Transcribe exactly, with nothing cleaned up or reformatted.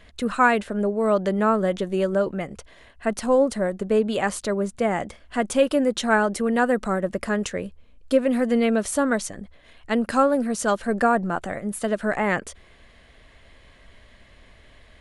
to hide from the world the knowledge of the elopement, had told her the baby Esther was dead, had taken the child to another part of the country, given her the name of Summerson, and calling herself her godmother instead of her aunt.